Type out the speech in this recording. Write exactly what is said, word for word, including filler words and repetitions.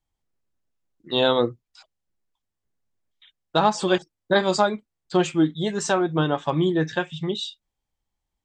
Ja, Mann. Da hast du recht. Kann ich was sagen? Zum Beispiel, jedes Jahr mit meiner Familie treffe ich mich.